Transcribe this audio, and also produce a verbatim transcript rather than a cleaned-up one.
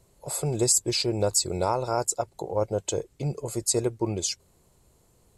Offen lesbische Nationalratsabgeordnete inoffizielle Bundessprache.